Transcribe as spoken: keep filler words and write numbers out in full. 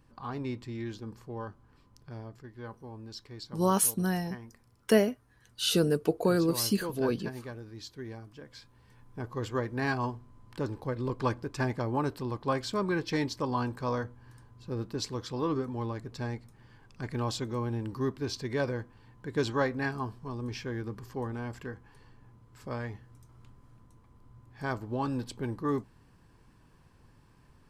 I need to use them for, uh, for example, in this case, I власне, те, що непокоїло всіх воїв. Now, of course, right now, it doesn't quite look like the tank I want it to look like, so I'm going to change the line color so that this looks a little bit more like a tank. I can also go in and group this together, because right now, well, let me show you the before and after. If I have one that's been grouped,